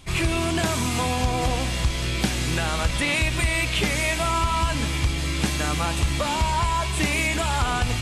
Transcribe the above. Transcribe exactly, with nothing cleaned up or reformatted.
Kunamu nama dipikiran, nama dipikiran.